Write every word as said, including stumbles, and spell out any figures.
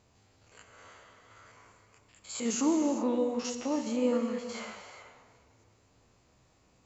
сижу в углу что делать